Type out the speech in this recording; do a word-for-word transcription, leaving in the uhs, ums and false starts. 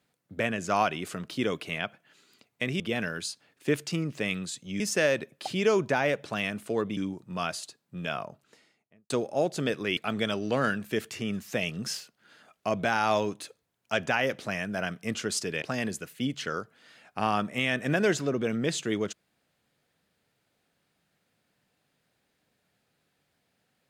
Ben Azadi from Keto Camp, and he beginners fifteen things you he said keto diet plan for you must know. And so ultimately, I'm going to learn fifteen things about a diet plan that I'm interested in. Plan is the feature, um, and and then there's a little bit of mystery, which